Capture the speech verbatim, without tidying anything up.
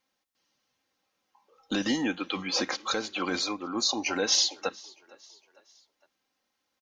Les lignes d'autobus express du réseau de Los Angeles sont à pied.